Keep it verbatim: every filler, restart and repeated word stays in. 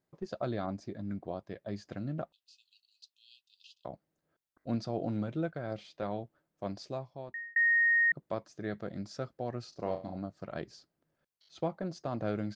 Disse alliansie in Ngwate eis dringende aksie herstel. Ons sal onmiddellike herstel van slaggate, padstrepe en sigbare straatname vereis. Swak instandhoudings